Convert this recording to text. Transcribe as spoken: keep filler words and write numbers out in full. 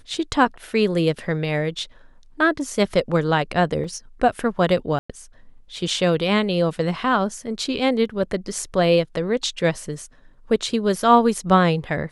She talked freely of her marriage, not as if it were like others, but for what it was. She showed Annie over the house, and she ended with a display of the rich dresses which he was always buying her.